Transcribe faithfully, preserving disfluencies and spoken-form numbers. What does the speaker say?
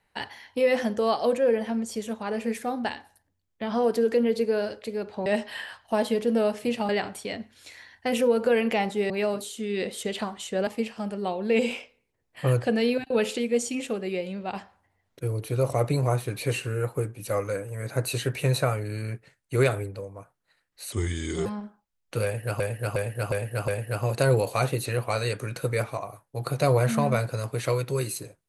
因为很多欧洲人他们其实滑的是双板，然后我就跟着这个这个朋友滑雪，真的非常两天。但是我个人感觉，我又去雪场学了，非常的劳累，呃，可能因为我是一个新手的原因吧。对，我觉得滑冰滑雪确实会比较累，因为它其实偏向于有氧运动嘛。啊，对，然后然后然后然后然后，但是我滑雪其实滑的也不是特别好啊，我可但玩双板嗯。可能会稍微多一些。